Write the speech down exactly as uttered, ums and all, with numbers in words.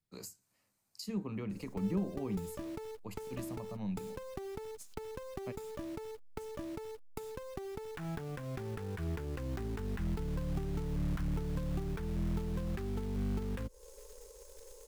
そうです。中国の料理って結構量多いんですよ。お一人様頼んでも。はい。